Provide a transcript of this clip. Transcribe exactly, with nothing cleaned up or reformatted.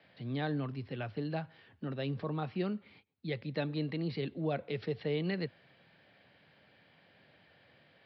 señal, nos dice la celda, nos da información, y aquí también tenéis el U A R T F C N de